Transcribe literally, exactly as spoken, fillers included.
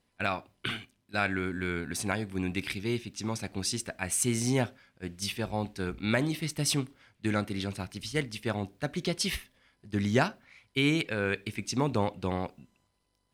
Alors, là, le, le, le scénario que vous nous décrivez, effectivement, ça consiste à saisir euh, différentes manifestations de l'intelligence artificielle, différents applicatifs de l'I A, et euh, effectivement, dans, dans,